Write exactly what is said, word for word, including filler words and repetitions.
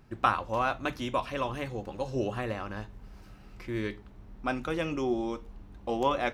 หรือเปล่าเพราะว่าเมื่อกี้บอกให้ร้องให้โฮผมก็โฮให้แล้วนะคือมันก็ยังดู over